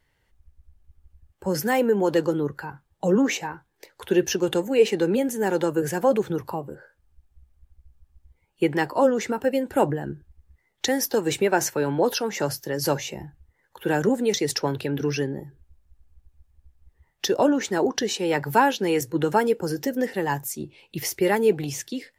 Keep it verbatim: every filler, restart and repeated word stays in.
Poznajmy młodego nurka, Olusia, który przygotowuje się do międzynarodowych zawodów nurkowych. Jednak Oluś ma pewien problem. Często wyśmiewa swoją młodszą siostrę Zosię, która również jest członkiem drużyny. Czy Oluś nauczy się, jak ważne jest budowanie pozytywnych relacji i wspieranie bliskich,